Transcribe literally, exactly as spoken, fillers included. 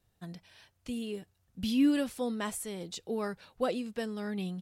the beautiful message or what you've been learning